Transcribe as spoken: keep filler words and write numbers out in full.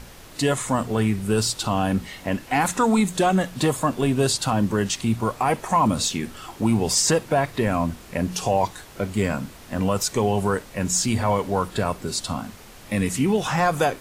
differently this time. And after we've done it differently this time, Bridgekeeper, I promise you, we will sit back down and talk again. And let's go over it and see how it worked out this time. And if you will have that